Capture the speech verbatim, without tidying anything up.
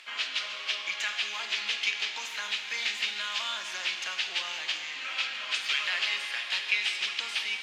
Itakuwaje nikikukosa mpenzi, nawaza itakuwaje. Swenda lesa take suto siku